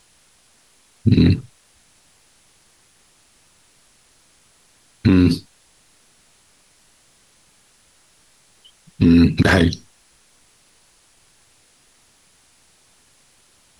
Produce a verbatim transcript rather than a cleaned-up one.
مم. مم. مم. ده حقيقي.